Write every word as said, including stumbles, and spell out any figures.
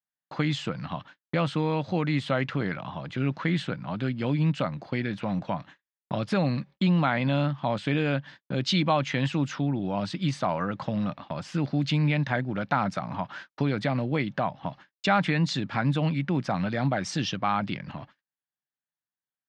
亏损哈，不要说获利衰退了哈，就是亏损哦，就由盈转亏的状况哦。这种阴霾呢，好，随着呃季报全数出炉啊，是一扫而空了。好，似乎今天台股的大涨哈，颇有这样的味道哈。加权指盘中一度涨了两百四十八点哈。